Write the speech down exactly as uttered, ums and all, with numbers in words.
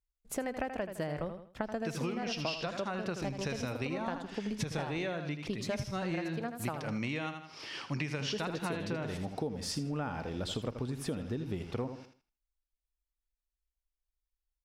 Des römischen Statthalters in Caesarea. Caesarea liegt in Israel, liegt am Meer, und dieser Statthalter vedremo come simulare la sovrapposizione del vetro